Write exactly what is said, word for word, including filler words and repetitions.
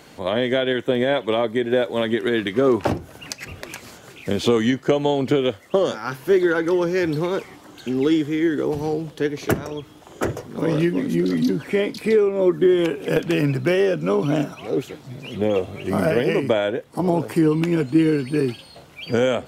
Well, I ain't got everything out, but I'll get it out when I get ready to go. And so you come on to the hunt. I figured I'd go ahead and hunt and leave here, go home, take a shower. Well, you you you can't kill no deer at the, in the bed, no how. No, sir. No, you can dream hey, about it. I'm gonna kill me a deer today. Yeah.